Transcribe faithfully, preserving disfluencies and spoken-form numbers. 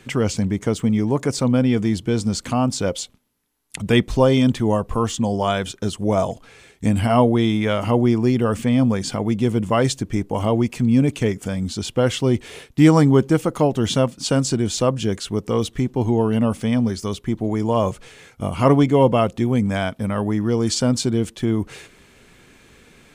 Interesting, because when you look at so many of these business concepts, they play into our personal lives as well, in how we uh, how we lead our families, how we give advice to people, how we communicate things, especially dealing with difficult or sensitive subjects with those people who are in our families, those people we love. Uh, how do we go about doing that? And are we really sensitive to